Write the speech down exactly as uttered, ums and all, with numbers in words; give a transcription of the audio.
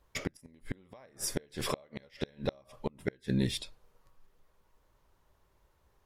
Spitzengefühl weiß, welche Fragen er stellen darf und welche nicht.